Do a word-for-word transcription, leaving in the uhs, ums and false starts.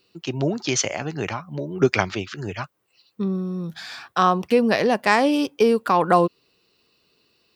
Kiểu, muốn chia sẻ với người đó, muốn được làm việc với người đó. Ừm, ờm, Kim nghĩ là cái yêu cầu đầu